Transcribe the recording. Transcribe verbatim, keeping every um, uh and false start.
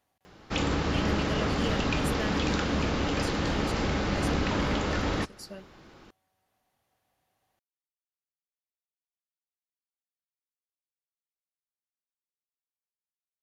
En la mitología escandinava relacionados con un desenfrenado sexual.